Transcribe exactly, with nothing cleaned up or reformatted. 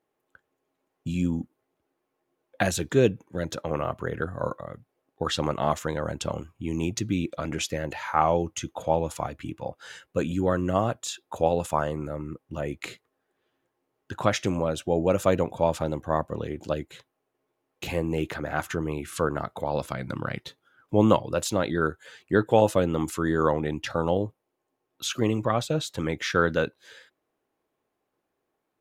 you, as a good rent-to-own operator or or someone offering a rent-to-own, you need to be understand how to qualify people, but you are not qualifying them like the question was, well, what if I don't qualify them properly? Like, can they come after me for not qualifying them right? Well, no, that's not your, you're qualifying them for your own internal screening process to make sure that